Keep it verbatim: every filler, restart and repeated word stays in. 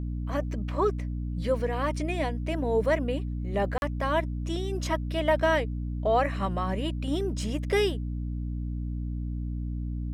अद्भुत! युवराज ने अंतिम ओवर में लगातार तीन छक्के लगाए और हमारी टीम जीत गई।